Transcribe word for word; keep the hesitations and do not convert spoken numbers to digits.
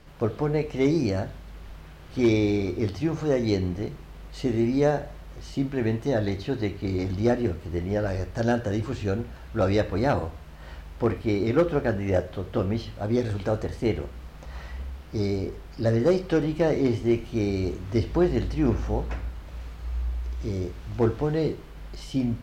Porpone creía que el triunfo de Allende se debía simplemente al hecho de que el diario que tenía la tan alta difusión lo había apoyado, porque el otro candidato, Tomic, había resultado tercero. Eh, la verdad histórica es de que después del triunfo, eh, Volpone sintió